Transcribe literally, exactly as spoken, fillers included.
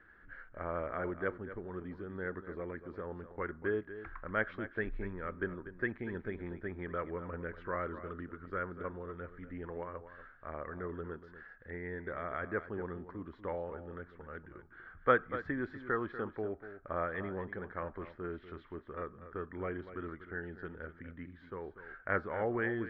Uh, I would definitely put one of these in there because I like this element quite a bit. I'm actually thinking, I've been thinking and thinking and thinking about what my next ride is going to be because I haven't done one in F V D in a while, uh, or No Limits, and uh, I definitely want to include a stall in the next one I do. But you see, this is fairly simple. Uh, anyone can accomplish this just with uh, the lightest bit of experience in F V D. So, as always,